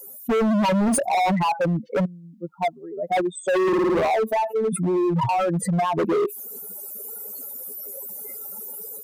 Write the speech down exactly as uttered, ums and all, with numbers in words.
seeing homeless all happen in recovery. Like, I was so, I thought it was really hard to navigate.